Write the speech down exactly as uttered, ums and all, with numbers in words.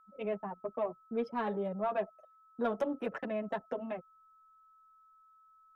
เอกสารประกอบวิชาเรียนว่าแบบเราต้องเก็บคะแนนจากตรงไหน